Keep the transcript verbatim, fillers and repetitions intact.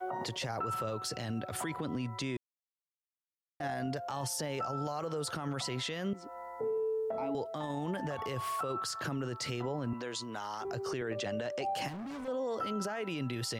to chat with folks, and frequently do. And I'll say a lot of those conversations, I will own that if folks come to the table and there's not a clear agenda, it can be a little anxiety inducing.